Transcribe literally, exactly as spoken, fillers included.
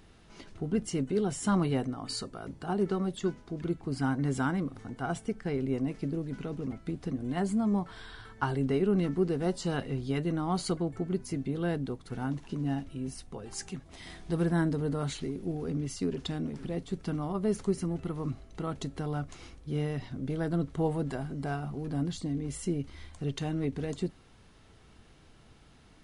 Publici je bila samo jedna osoba. Da li domaću publiku ne zanima fantastika ili je neki drugi problem u pitanju, ne znamo, ali da ironija bude veća, jedina osoba u publici bila je doktorantkinja iz Poljske. Dobar dan, dobrodošli u emisiju Rečeno i prećutano. Ova vest koju sam upravo pročitala je bila jedan od povoda da u današnjoj emisiji Rečeno i prećutano